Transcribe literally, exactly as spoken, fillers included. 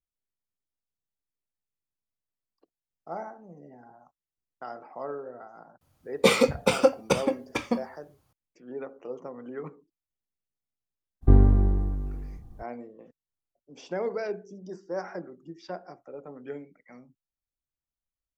آه، يعني على الحوار لقيت شقة كومباوند في الساحل كبيرة بتلاتة مليون. يعني مش ناوي بقى تيجي الساحل وتجيب شقة بتلاتة مليون أنت كمان؟